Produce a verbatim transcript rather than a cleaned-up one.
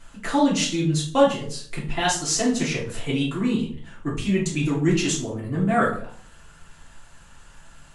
College students' budgets could pass the censorship of Hetty Green, reputed to be the richest woman in America.